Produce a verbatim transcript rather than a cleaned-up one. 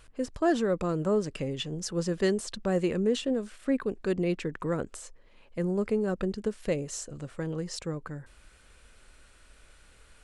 His pleasure upon those occasions was evinced by the emission of frequent good-natured grunts in looking up into the face of the friendly stroker.